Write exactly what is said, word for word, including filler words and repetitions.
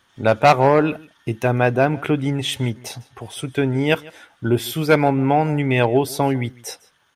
La parole est à Madame Claudine Schmid, pour soutenir le sous-amendement numéro cent huit.